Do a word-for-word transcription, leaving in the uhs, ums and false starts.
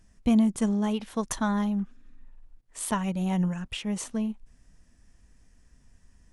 Been a delightful time, sighed Anne rapturously.